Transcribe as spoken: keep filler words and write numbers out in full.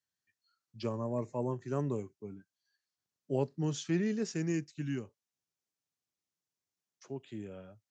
Canavar falan filan da yok böyle. O atmosferiyle seni etkiliyor. Çok iyi ya.